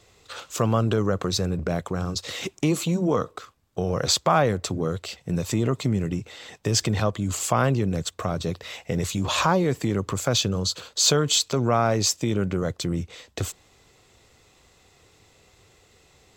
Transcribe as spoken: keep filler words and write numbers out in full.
from underrepresented backgrounds. If you work or aspire to work in the theater community, this can help you find your next project. And if you hire theater professionals, search the Rise Theater Directory to